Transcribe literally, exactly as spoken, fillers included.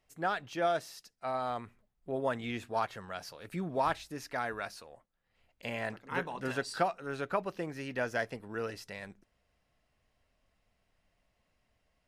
it's not just, um, well, one, you just watch him wrestle. If you watch this guy wrestle, and th- there's test. a cu- there's a couple things that he does that I think really stand.